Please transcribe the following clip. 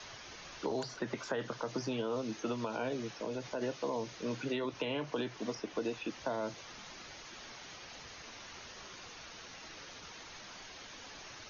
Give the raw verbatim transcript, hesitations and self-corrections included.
ou você tem que sair para ficar cozinhando e tudo mais, então já estaria pronto. Não teria o tempo ali para você poder ficar